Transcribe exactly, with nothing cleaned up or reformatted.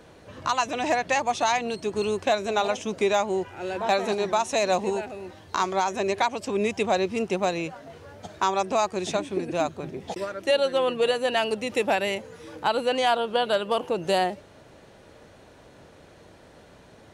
আল্লাহ যেন হেরাতে বসা উন্নতি করুক, হের যেন আল্লাহ সুখী রাখুক, হের যেন বাঁচাই রাখুক, আমরা যেন কাপড় চোপড় নিতে পারি, কিনতে পারি, আমরা দোয়া করি, সবসময় দোয়া করি। তেরো যেমন বেড়ে যেন আঙ্গুর দিতে পারে, আরো জানি আরো বেড়ার বরকত দেয়।